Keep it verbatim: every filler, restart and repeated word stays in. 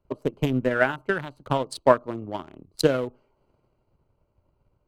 that came thereafter has to call it sparkling wine. So